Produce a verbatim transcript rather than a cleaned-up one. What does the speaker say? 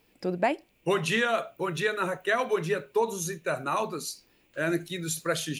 Tudo bem? Bom dia, bom dia, Ana Raquel, bom dia a todos os internautas é, que nos prestigiam.